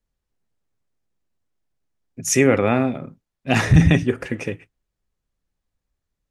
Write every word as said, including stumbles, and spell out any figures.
Sí, ¿verdad? Yo creo que